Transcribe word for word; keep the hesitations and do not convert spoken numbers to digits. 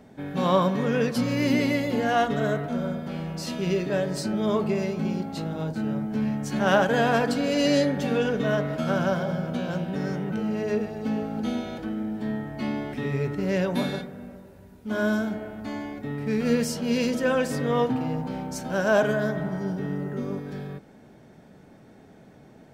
머물지 않았던 시간 속에 잊혀져 사라진 줄만 알았는데 그대와 나 그 시절 속에 사랑을